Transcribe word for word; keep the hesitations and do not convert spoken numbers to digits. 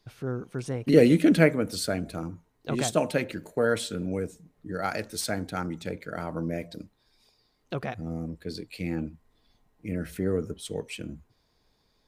for, for zinc? Yeah, you can take them at the same time. You okay. just don't take your quercetin with your at the same time you take your ivermectin. Okay. Because um, it can interfere with absorption.